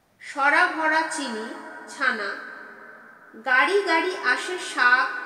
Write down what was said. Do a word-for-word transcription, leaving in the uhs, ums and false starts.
সরা ভরা চিনি ছানা, গাড়ি গাড়ি আসে শাক